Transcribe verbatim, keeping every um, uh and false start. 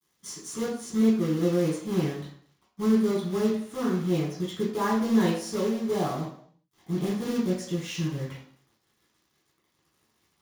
Slipped sneakily over his hand, one of those white, firm hands which could guide the knight so well, and Anthony Dexter shuddered.